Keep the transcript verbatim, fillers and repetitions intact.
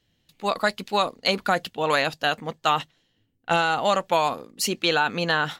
kaikki puol- ei kaikki puoluejohtajat, mutta ää, Orpo, Sipilä, minä,